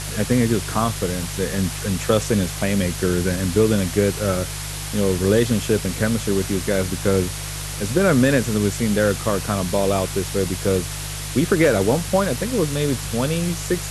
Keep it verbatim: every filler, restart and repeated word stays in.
I think it's just confidence and, and trusting his playmakers and, and building a good, uh, you know, relationship and chemistry with these guys, because it's been a minute since we've seen Derek Carr kind of ball out this way, because we forget at one point, I think it was maybe twenty sixteen,